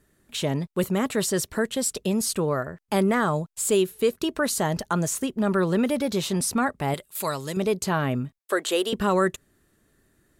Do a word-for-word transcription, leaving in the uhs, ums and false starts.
with mattresses purchased in-store. And now, save fifty percent on the Sleep Number limited edition smart bed for a limited time. For J D Power